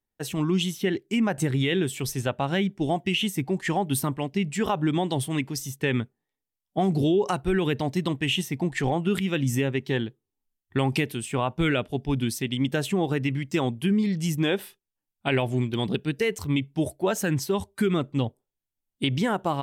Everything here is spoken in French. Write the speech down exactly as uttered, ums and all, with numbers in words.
logicielle et matérielle sur ces appareils pour empêcher ses concurrents de s'implanter durablement dans son écosystème. En gros, Apple aurait tenté d'empêcher ses concurrents de rivaliser avec elle. L'enquête sur Apple à propos de ces limitations aurait débuté en deux mille dix-neuf. Alors vous me demanderez peut-être, mais pourquoi ça ne sort que maintenant ? Eh bien apparemment,